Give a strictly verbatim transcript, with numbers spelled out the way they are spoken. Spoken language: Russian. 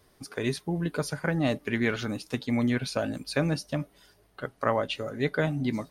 Республика сохраняет приверженность таким универсальным ценностям, как права человека, демократия